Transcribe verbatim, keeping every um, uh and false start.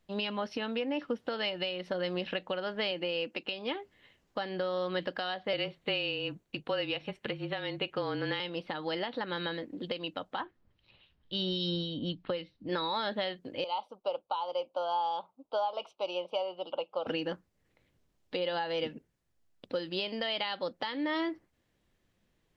Mi emoción viene justo de, de eso, de mis recuerdos de, de pequeña, cuando me tocaba hacer este tipo de viajes precisamente con una de mis abuelas, la mamá de mi papá. Y, y pues no, o sea, era súper padre toda, toda la experiencia desde el recorrido. Pero a ver, volviendo, era botanas,